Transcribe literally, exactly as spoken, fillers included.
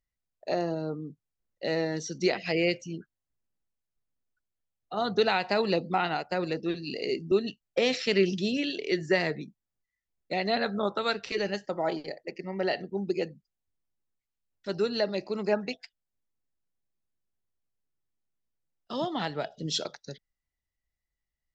آمم آآ صديق حياتي. آه، دول عتاولة بمعنى عتاولة، دول دول آخر الجيل الذهبي. يعني إحنا بنعتبر كده ناس طبيعية، لكن هم لأ، نجوم بجد. فدول لمّا يكونوا جنبِك آه، مع الوقت مش أكتر.